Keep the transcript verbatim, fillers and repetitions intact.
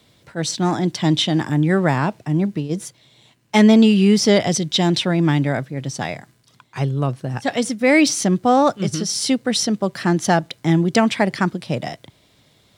personal intention on your wrap, on your beads, and then you use it as a gentle reminder of your desire. I love that. So it's very simple. Mm-hmm. It's a super simple concept, and we don't try to complicate it.